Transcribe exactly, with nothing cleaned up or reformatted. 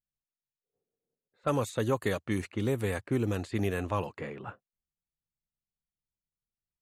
Samassa jokea pyyhki leveä kylmän sininen valokeila.